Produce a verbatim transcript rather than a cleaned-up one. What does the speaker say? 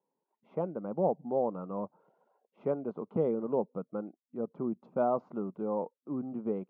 kände mig bra på morgonen och kändes okej okay under loppet, men jag tog ett tvärslut och jag undvek